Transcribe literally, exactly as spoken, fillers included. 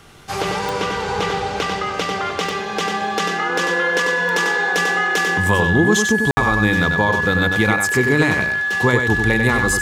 Вълнуващо плаване на борда на пиратска галера, което пленява